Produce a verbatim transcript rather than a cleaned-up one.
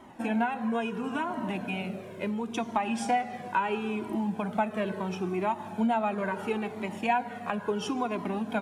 No hay duda de que en muchos países hay un, por parte del consumidor una valoración especial al consumo de productos